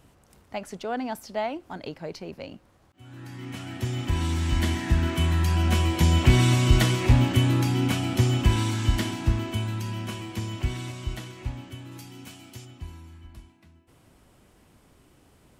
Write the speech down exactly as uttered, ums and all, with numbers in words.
Thanks for joining us today on Eco T V.